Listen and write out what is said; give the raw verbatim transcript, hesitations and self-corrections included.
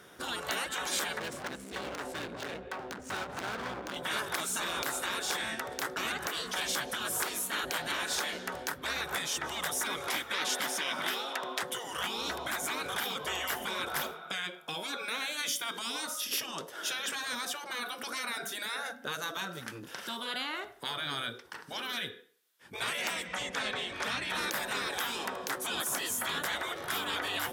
شهرش برای همه شما مردم تو قرنطینه؟ از اول بگیم دوباره؟ آره آره برو بریم نری دیدنی نری لب دریا تو سیستممون